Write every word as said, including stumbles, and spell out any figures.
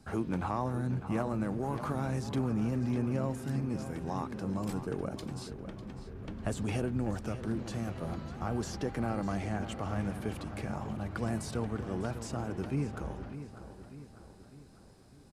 hooting and hollering, yelling their war cries, doing the Indian yell thing as they locked and loaded their weapons. As we headed north up Route Tampa, I was sticking out of my hatch behind the fifty cal, and I glanced over to the left side of the vehicle.